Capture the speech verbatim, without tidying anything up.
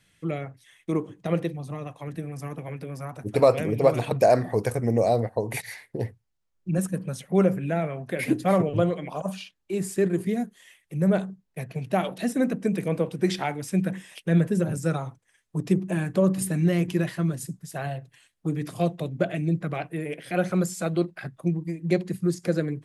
يقولوا يقولوا انت عملت ايه في مزرعتك، وعملت ايه في مزرعتك، وعملت ايه في مزرعتك، وتبعت فاهم اللي وتبعت هو. لحد قمح وتاخد منه قمح وكده. الناس كانت مسحوله في اللعبه، وكانت فعلا والله ما ما اعرفش ايه السر فيها، انما كانت ممتعه، وتحس ان انت بتنتج وانت ما بتنتجش حاجه، بس انت لما تزرع الزرعه وتبقى تقعد تستناها كده خمس ست ساعات، وبتخطط بقى ان انت بعد خلال خمس ساعات دول هتكون جبت فلوس كذا من